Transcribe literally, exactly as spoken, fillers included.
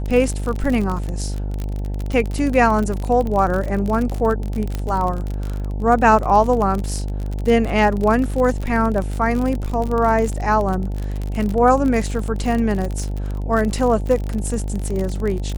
Paste for printing office. Take two gallons of cold water and one quart wheat flour. Rub out all the lumps, then add one-fourth pound of finely pulverized alum and boil the mixture for ten minutes or until a thick consistency is reached.